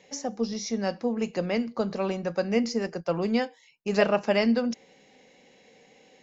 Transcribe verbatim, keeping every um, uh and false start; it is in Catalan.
s'ha posicionat públicament contra la independència de Catalunya i de referèndums.